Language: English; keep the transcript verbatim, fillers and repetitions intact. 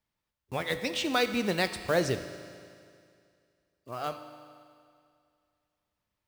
I'm like, I think she might be the next president. Uh,